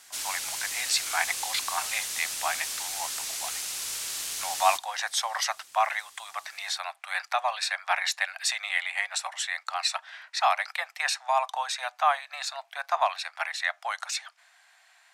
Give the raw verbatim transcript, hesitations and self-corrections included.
Oli muuten ensimmäinen koskaan lehteen painettu luontokuvani. Nuo valkoiset sorsat pariutuivat niin sanottujen tavallisen väristen sinieli-heinäsorsien kanssa saaden kenties valkoisia tai niin sanottuja tavallisen värisiä poikasia.